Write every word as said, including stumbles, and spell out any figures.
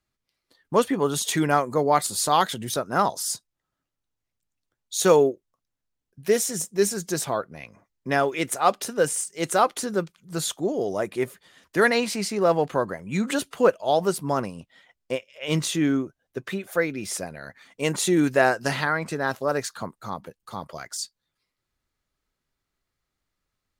Most people just tune out and go watch the Sox or do something else. So this is this is disheartening. Now it's up to the it's up to the the school. Like if they're an A C C level program, you just put all this money into the Pete Frates Center, into the the Harrington Athletics com- comp- complex.